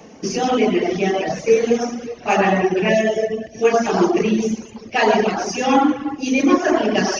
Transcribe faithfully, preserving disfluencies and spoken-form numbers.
de energía traseros para lograr fuerza motriz, calefacción y demás aplicaciones.